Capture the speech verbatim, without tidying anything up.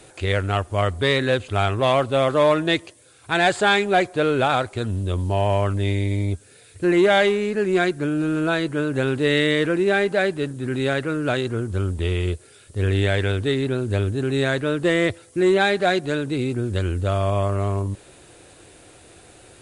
Kiernar for bailiffs, landlord or old Nick, and I sang like the lark in the morning. Diddly idle, idle, diddle day, diddly idle, diddly idle, idle, diddle day, diddly idle, diddle, diddly idle day, diddly idle, diddle, diddle, diddle,